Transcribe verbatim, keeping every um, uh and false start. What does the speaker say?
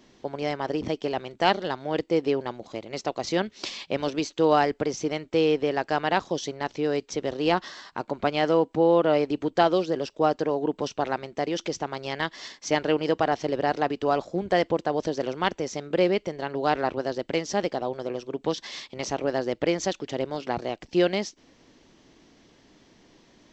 Comunidad de Madrid hay que lamentar la muerte de una mujer. En esta ocasión hemos visto al presidente de la Cámara, José Ignacio Echeverría, acompañado por eh, diputados de los cuatro grupos parlamentarios que esta mañana se han reunido para celebrar la habitual junta de portavoces de los martes. En breve tendrán lugar las ruedas de prensa de cada uno de los grupos. En esas ruedas de prensa escucharemos las reacciones